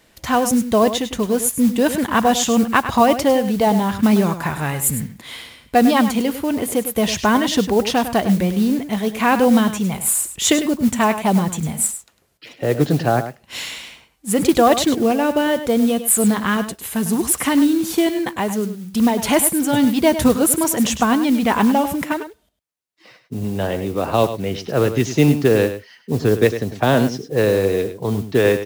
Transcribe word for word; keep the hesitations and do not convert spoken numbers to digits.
Tausend deutsche Touristen dürfen aber schon ab heute wieder nach Mallorca reisen. Bei mir am Telefon ist jetzt der spanische Botschafter in Berlin, Ricardo Martinez. Schönen guten Tag, Herr Martinez. Äh, guten Tag. Sind die deutschen Urlauber denn jetzt so eine Art Versuchskaninchen, also die mal testen sollen, wie der Tourismus in Spanien wieder anlaufen kann? Nein, überhaupt nicht. Aber die sind äh, unsere besten Fans äh, und äh,